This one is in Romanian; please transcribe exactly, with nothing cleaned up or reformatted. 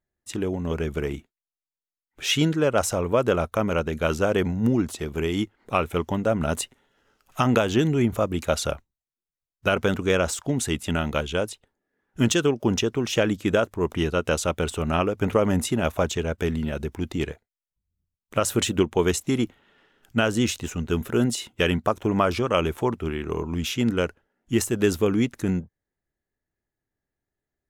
unor evrei. Schindler a salvat de la camera de gazare mulți evrei, altfel condamnați, angajându-i în fabrica sa. Dar pentru că era scump să-i țină angajați, încetul cu încetul și-a lichidat proprietatea sa personală pentru a menține afacerea pe linia de plutire. La sfârșitul povestirii, naziștii sunt înfrânți, iar impactul major al eforturilor lui Schindler este dezvăluit când